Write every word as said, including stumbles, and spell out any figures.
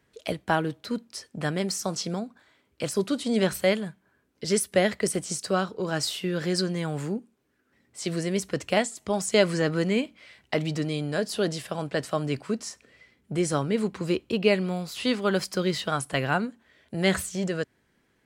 elles parlent toutes d'un même sentiment, elles sont toutes universelles. J'espère que cette histoire aura su résonner en vous. Si vous aimez ce podcast, pensez à vous abonner, à lui donner une note sur les différentes plateformes d'écoute. Désormais, vous pouvez également suivre Love Story sur Instagram. Merci de votre